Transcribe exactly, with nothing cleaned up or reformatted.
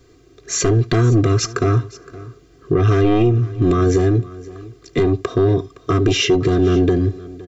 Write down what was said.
Santa Baska, Rahayim Mazam, and Paul Abhishaganandan.